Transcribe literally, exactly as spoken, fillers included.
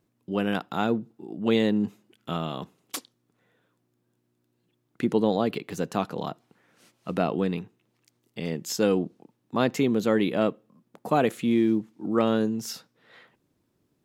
when I when uh, people don't like it because I talk a lot about winning. And so my team was already up quite a few runs